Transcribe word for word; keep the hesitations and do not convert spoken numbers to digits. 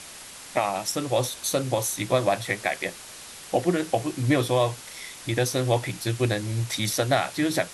啊，生活生活习惯完全改变。我不能，我不没有说你的生活品质不能提升啊，就是想